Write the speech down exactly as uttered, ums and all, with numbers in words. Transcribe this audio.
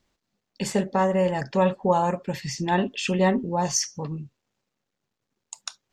Es el padre del actual jugador profesional Julian Washburn.